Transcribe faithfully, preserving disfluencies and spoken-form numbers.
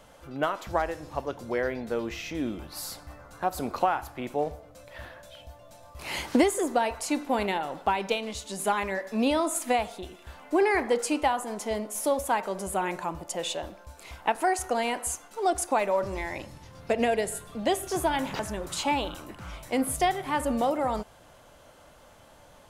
Not to ride it in public wearing those shoes. Have some class, people. This is Bike two point oh by Danish designer Niels Svehi, winner of the two thousand ten SoulCycle design competition. At first glance, it looks quite ordinary. But notice, this design has no chain. Instead, it has a motor on